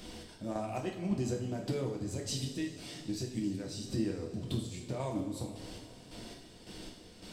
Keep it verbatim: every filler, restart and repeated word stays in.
Euh, avec nous, des animateurs des activités de cette université euh, pour tous du Tarn, nous sommes